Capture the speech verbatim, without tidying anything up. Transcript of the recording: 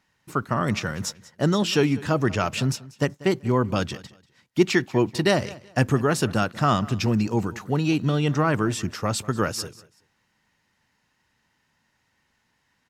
for car insurance, and they'll show you coverage options that fit your budget. Get your quote today at Progressive dot com to join the over twenty-eight million drivers who trust Progressive.